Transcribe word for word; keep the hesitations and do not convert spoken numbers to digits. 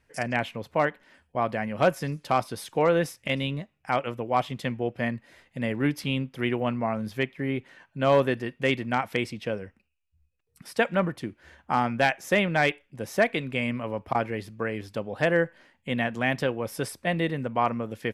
at Nationals Park, while Daniel Hudson tossed a scoreless inning out of the Washington bullpen in a routine three to one Marlins victory. No, that they did not face each other. Step number two. On that same night, the second game of a Padres-Braves doubleheader in Atlanta was suspended in the bottom of the fifth